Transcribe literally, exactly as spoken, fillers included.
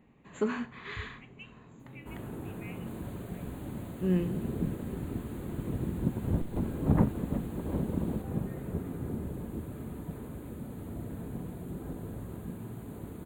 so mm